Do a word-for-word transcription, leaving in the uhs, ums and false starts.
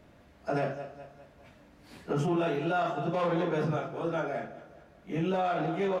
அதை ரசூலுல்லாஹ் எல்லா குதுபாவிலையும் பேசுறாங்க, ஓதுறாங்க. எல்லா நிகழ்வு